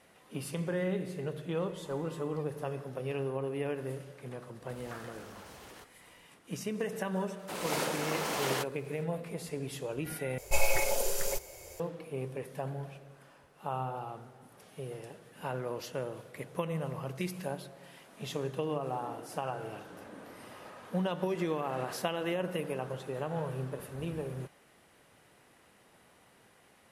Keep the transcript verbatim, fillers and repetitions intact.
Y siempre, si no estoy yo, seguro, seguro que está mi compañero Eduardo Villaverde, que me acompaña una vez más. Y siempre estamos porque eh, lo que queremos es que se visualice lo que prestamos a, eh, a los eh, que exponen, a los artistas y sobre todo a la sala de arte. Un apoyo a la sala de arte que la consideramos imprescindible.